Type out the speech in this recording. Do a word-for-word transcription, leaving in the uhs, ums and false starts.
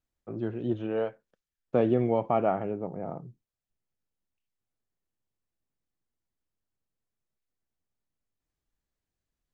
就是一直在英国发展还是怎么样？